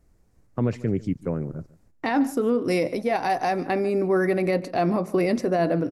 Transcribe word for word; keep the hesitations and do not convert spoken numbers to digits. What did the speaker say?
How much can we keep going with? Absolutely. Yeah, I, I mean, we're going to get um, hopefully into that